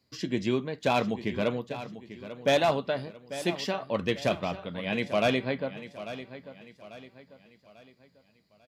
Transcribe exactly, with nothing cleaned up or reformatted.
मनुष्य के जीवन में चार मुख्य कर्म होते हैं। पहला होता है शिक्षा और दीक्षा प्राप्त करना, यानी पढ़ाई लिखाई करना।